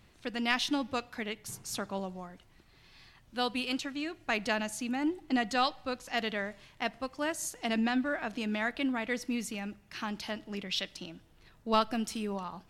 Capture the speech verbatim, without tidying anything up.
for the National Book Critics Circle Award. They'll be interviewed by Donna Seaman, an adult books editor at Booklist and a member of the American Writers Museum Content Leadership Team. Welcome to you all.